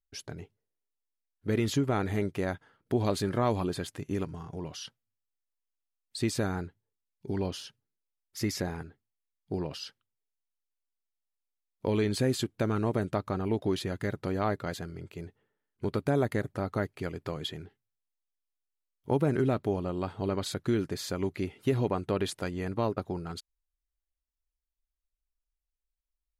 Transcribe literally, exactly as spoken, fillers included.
Ystäni. Vedin syvään henkeä, puhalsin rauhallisesti ilmaa ulos. Sisään, ulos, sisään, ulos. Olin seissyt tämän oven takana lukuisia kertoja aikaisemminkin, mutta tällä kertaa kaikki oli toisin. Oven yläpuolella olevassa kyltissä luki Jehovan todistajien valtakunnan